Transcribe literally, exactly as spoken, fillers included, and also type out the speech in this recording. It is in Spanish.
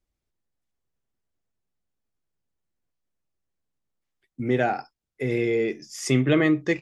Mira, eh, simplemente